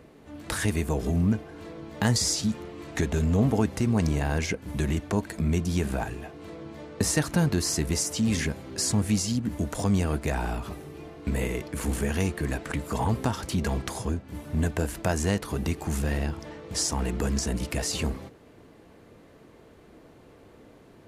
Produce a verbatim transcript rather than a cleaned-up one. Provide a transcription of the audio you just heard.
Trevevorum, ainsi que de nombreux témoignages de l'époque médiévale. Certains de ces vestiges sont visibles au premier regard, mais vous verrez que la plus grande partie d'entre eux ne peuvent pas être découverts sans les bonnes indications.